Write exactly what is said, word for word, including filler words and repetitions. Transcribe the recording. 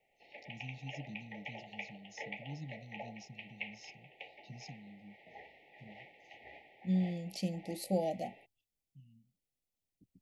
早上去日本那个店就很喜欢吃，不过日本那个店的生意都很少，很少而已。嗯嗯，挺不错的。嗯。